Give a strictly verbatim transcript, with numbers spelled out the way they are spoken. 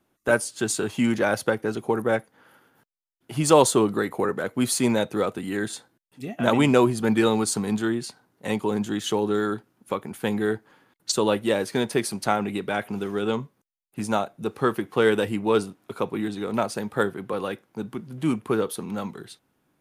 That's just a huge aspect as a quarterback. He's also a great quarterback. We've seen that throughout the years. Yeah. Now I mean, we know he's been dealing with some injuries, ankle injuries, shoulder, fucking finger. So like, yeah, it's going to take some time to get back into the rhythm. He's not the perfect player that he was a couple years ago. I'm not saying perfect, but like the, the dude put up some numbers.